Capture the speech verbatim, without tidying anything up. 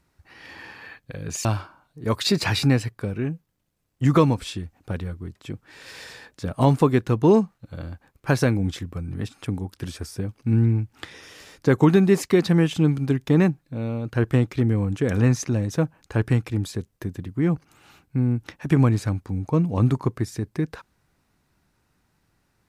아, 역시 자신의 색깔을 유감없이 발휘하고 있죠. 자, Unforgettable 팔삼공칠 번님의 신청곡 들으셨어요. 음, 자, 골든디스크에 참여해주시는 분들께는 어, 달팽이 크림의 원조 엘렌슬라에서 달팽이 크림 세트 드리고요. 음, 해피머니 상품권, 원두커피 세트,